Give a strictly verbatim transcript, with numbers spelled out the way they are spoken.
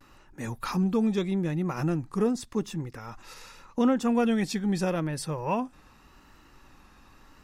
매우 감동적인 면이 많은 그런 스포츠입니다. 오늘 정관용의 지금 이 사람에서